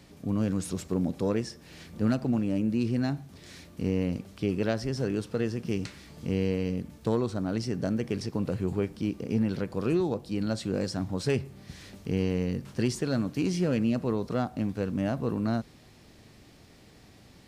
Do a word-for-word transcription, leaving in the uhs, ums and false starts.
uno de nuestros promotores, de una comunidad indígena eh, que gracias a Dios parece que eh, todos los análisis dan de que él se contagió fue aquí en el recorrido o aquí en la ciudad de San José. Eh, triste la noticia, venía por otra enfermedad, por una